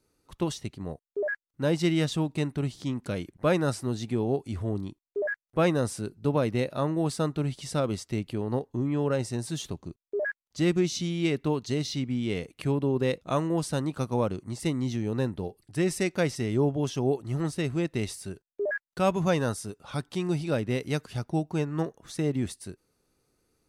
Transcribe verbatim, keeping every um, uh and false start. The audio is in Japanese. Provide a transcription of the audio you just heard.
と指摘も。ナイジェリア証券取引委員会バイナンスの事業を違法に。バイナンスドバイで暗号資産取引サービス提供の運用ライセンス取得。 ジェーブイシーイーエー と ジェーシービーエー 共同で暗号資産に関わるにせんにじゅうよねんど税制改正要望書を日本政府へ提出。カーブファイナンスハッキング被害で約ひゃくおくえんの不正流出。